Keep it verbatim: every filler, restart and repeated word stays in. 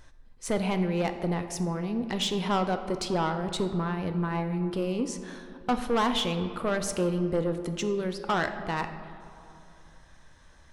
said Henriette the next morning, as she held up the tiara to my admiring gaze, a flashing, coruscating bit of the jeweler's art that,